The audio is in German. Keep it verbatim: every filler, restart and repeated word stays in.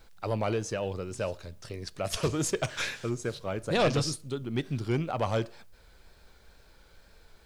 Aber Malle ist ja auch, das ist ja auch kein Trainingsplatz, das ist ja, das ist ja Freizeit. Ja, und das ist mittendrin, aber halt